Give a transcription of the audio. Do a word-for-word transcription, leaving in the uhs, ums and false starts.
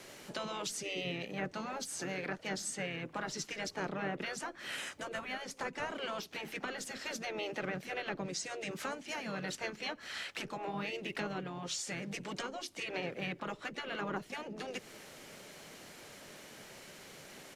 A todos y, y a todas, eh, gracias eh, por asistir a esta rueda de prensa, donde voy a destacar los principales ejes de mi intervención en la Comisión de Infancia y Adolescencia, que, como he indicado a los eh, diputados, tiene eh, por objeto la elaboración de un